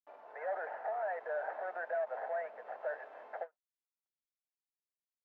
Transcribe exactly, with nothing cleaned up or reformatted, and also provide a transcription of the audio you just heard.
The other side, uh, further down the flank, it started